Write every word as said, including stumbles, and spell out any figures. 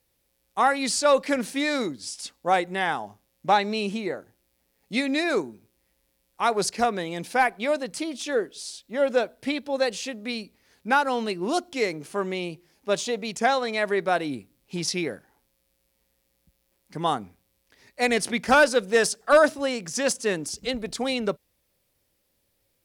Are you so confused right now by me here? You knew I was coming. In fact, you're the teachers. You're the people that should be not only looking for me, but should be telling everybody He's here. Come on. And it's because of this earthly existence in between the